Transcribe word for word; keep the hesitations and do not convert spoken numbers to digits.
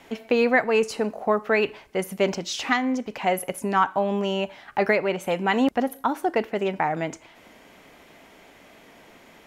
My favorite ways to incorporate this vintage trend, because it's not only a great way to save money, but it's also good for the environment.